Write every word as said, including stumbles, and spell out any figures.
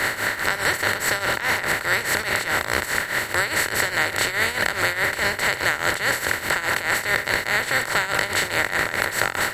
On this episode, I have Grace May Jones. Grace is a Nigerian-American technologist, podcaster, and Azure Cloud engineer at Microsoft.